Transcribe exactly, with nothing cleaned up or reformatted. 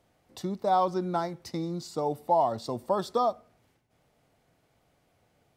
two thousand nineteen so far. So first up,